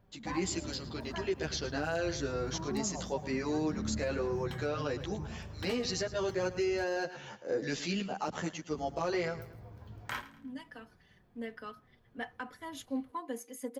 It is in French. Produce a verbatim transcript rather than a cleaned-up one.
particulier, c'est que je connais tous les personnages, euh, je connais C trois P O, Luke Skywalker et tout, mais j'ai jamais regardé euh, euh, le film. Après, tu peux m'en parler. Hein. D'accord, d'accord. Bah, après, je comprends parce que c'était